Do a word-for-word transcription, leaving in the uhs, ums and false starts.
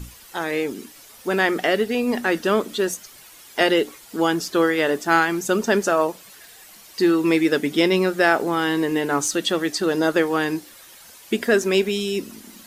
I, when I'm editing, I don't just edit one story at a time. Sometimes I'll do maybe the beginning of that one and then I'll switch over to another one because maybe